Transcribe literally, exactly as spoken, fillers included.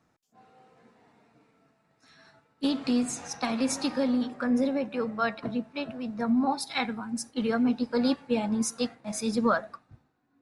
It is stylistically conservative but replete with the most advanced idiomatically pianistic passage work.